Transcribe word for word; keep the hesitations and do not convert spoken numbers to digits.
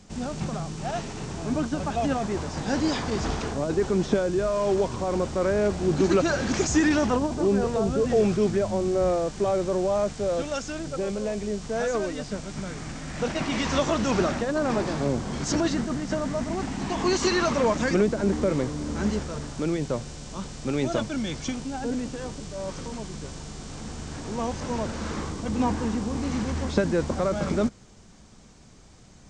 من بعد طاحتي رابيدة هذه حكايتي وهذيك مشاليه ووخر من الطريق ودوبله قلت لك سيري لا ضربه ومدوبله اون فلاك دروات زي من الانجليز تاعي ولا شافت معايا درك كي جيت الاخر دوبله كاين انا ما كان تسمى جيت دوبليت انا بلا دروات خويا سيري لا دروات من وين انت عندك بيرمي عندي بيرمي من وين انت من وين انت انا بيرميك مشيت لنا عند اللي تاعي في الطوموبيل والله في الطوموبيل نحب نهبط نجيبو نجيبو واش دير تقرا تخدم